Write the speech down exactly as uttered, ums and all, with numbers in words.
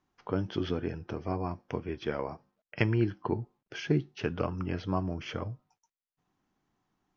W końcu zorientowała, powiedziała: — Emilku, przyjdźcie do mnie z mamusią.